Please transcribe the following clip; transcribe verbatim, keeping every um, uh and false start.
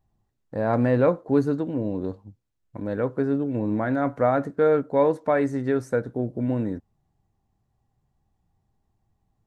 É a melhor coisa do mundo. A melhor coisa do mundo. Mas na prática, qual os países deu certo com o comunismo?